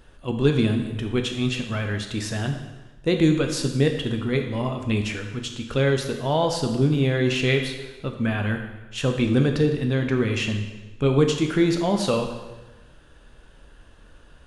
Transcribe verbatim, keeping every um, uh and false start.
Oblivion, into which ancient writers descend, they do but submit to the great law of nature, which declares that all sublunary shapes of matter shall be limited in their duration, but which decrees also